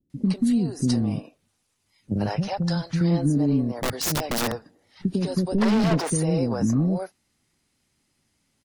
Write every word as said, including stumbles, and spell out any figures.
confused to me. But I kept on transmitting their perspective because what they had to say was more